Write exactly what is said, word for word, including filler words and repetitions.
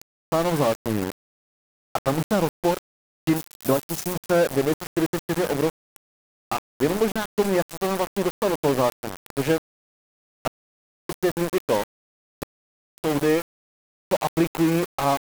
psáno v zákoně. A tam už ten rozpor tím dvacítím se devět set čtyřicet čtyři je obrovský. A jenom možná k tomu, jak se to vlastně dostal do toho zákona. Protože je to, soudy to aplikují a